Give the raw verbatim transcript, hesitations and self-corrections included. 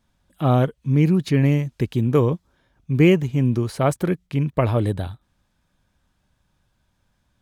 ᱟᱨ ᱢᱤᱨᱩ ᱪᱮᱸᱬᱮ ᱛᱮᱠᱤᱱ ᱫᱚ ᱵᱮᱫ, ᱦᱤᱱᱫᱩ ᱥᱟᱥᱛᱨᱚ ᱠᱤᱱ ᱯᱟᱲᱦᱟᱣ ᱞᱮᱫᱟ ᱾